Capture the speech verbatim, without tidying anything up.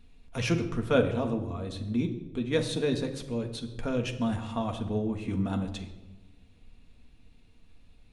I should have preferred it otherwise, indeed, but yesterday's exploits have purged my heart of all humanity.